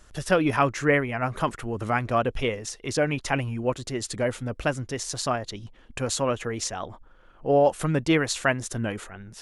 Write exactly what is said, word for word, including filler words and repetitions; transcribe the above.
To tell you how dreary and uncomfortable the Vanguard appears is only telling you what it is to go from the pleasantest society to a solitary cell, or from the dearest friends to no friends.